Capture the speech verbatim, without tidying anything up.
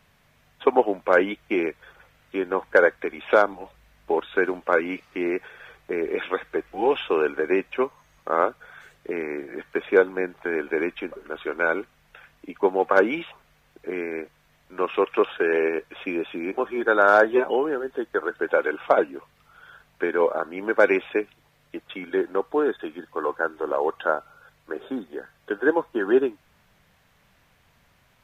Somos un país que, que nos caracterizamos por ser un país que eh, es respetuoso del derecho, ¿ah? eh, especialmente del derecho internacional, y como país eh, nosotros eh, si decidimos ir a La Haya, obviamente hay que respetar el fallo, pero a mí me parece que Chile no puede seguir colocando la otra mejilla. Tendremos que ver en